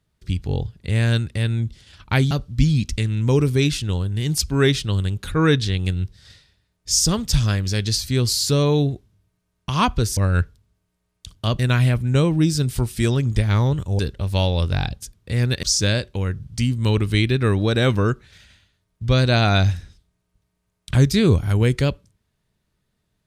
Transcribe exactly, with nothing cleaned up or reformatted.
people, and and I upbeat and motivational and inspirational and encouraging, and sometimes I just feel so opposite or up, and I have no reason for feeling down or of all of that and upset or demotivated or whatever. But uh I do I wake up